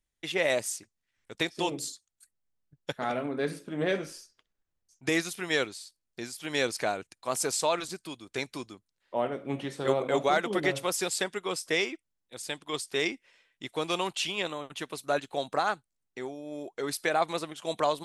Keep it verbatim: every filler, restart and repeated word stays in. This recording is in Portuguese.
G S. Eu tenho Sim. todos, Caramba, desde os primeiros? desde os primeiros. Desde os primeiros, cara. Com acessórios e tudo, tem tudo. Olha, um dia você Eu, vai dar eu uma guardo porque, tipo fortuna. assim, eu sempre gostei, eu sempre gostei, e quando eu não tinha, não tinha possibilidade de comprar, eu, eu esperava meus amigos comprar os,